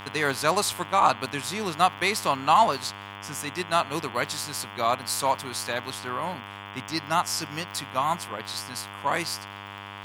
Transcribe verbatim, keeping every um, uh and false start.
that they are zealous for God, but their zeal is not based on knowledge, since they did not know the righteousness of God and sought to establish their own. They did not submit to God's righteousness. Christ